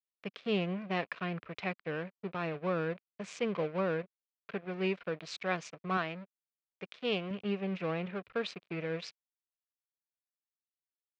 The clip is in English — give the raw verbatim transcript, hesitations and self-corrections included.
The king, that kind protector, who by a word, a single word, could relieve her distress of mind, the king even joined her persecutors.